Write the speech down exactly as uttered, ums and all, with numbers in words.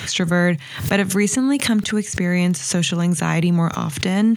extrovert, but have recently come to experience social anxiety more often.